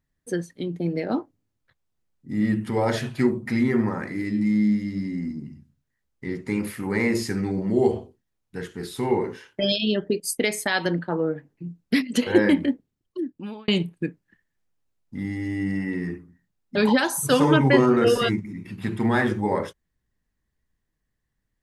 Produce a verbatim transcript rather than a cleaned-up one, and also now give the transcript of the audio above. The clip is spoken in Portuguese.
entendeu? E tu acha que o clima, ele, ele tem influência no humor das pessoas? Tem, eu fico estressada no calor. É. Muito. E, e Eu qual a já sou estação uma do ano, pessoa. assim, que, que tu mais gosta?